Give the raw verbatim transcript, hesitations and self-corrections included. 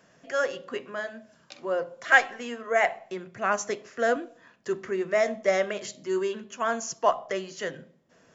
Medical equipment were tightly wrapped in plastic film to prevent damage during transportation.